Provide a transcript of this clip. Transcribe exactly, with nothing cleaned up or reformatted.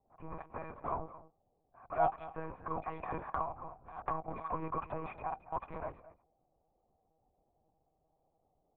Stop swojego szczęścia, otwieraj.